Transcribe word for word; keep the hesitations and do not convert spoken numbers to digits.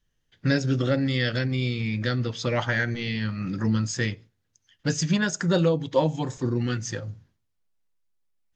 ناس بتغني اغاني جامده بصراحه يعني رومانسيه. بس في ناس كده اللي هو بتأفور في الرومانسي أوي.